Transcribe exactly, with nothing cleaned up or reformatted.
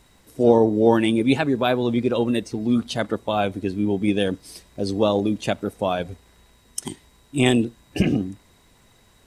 forewarning. If you have your Bible, if you could open it to Luke chapter five, because we will be there as well, Luke chapter five. And